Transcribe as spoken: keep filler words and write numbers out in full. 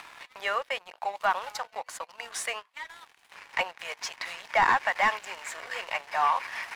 nhớ về những cố gắng trong cuộc sống mưu sinh. Anh Việt, chị Thúy đã và đang gìn giữ hình ảnh đó